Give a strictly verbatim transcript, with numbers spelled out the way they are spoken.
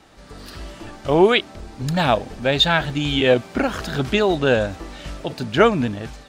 Hoi, nou, wij zagen die uh, prachtige beelden op de drone net.